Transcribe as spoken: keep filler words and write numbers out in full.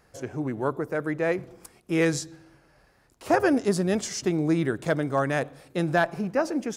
who we work with every day, is Kevin is an interesting leader, Kevin Garnett, in that he doesn't just